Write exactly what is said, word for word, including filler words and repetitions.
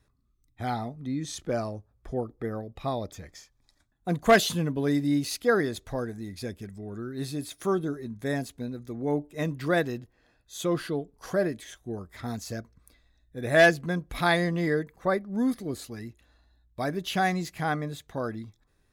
How do you spell pork barrel politics? Unquestionably, the scariest part of the executive order is its further advancement of the woke and dreaded social credit score concept that has been pioneered quite ruthlessly by the Chinese Communist Party